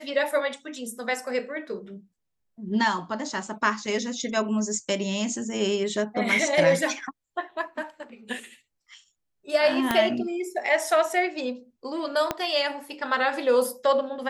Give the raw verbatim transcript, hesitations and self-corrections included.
vira a forma de pudim, você não vai escorrer por tudo. Não, pode deixar. Essa parte aí eu já tive algumas experiências e já tô mais É, eu já... craque. E aí, Ai, feito isso, é só servir. Lu, não tem erro, fica maravilhoso. Todo mundo vai